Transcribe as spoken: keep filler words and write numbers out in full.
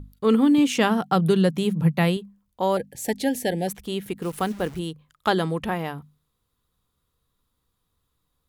उन्होंने शाह अब्दुल लतीफ़ भट्टाई और सचल सरमस्त की फ़िक्र व फ़न पर भी क़लम उठाया।